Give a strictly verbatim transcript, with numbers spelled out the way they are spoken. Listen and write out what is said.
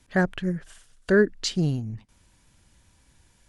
Chapter thirteen.